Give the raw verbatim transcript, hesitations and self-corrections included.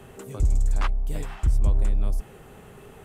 fucking kite, yeah, smoking no.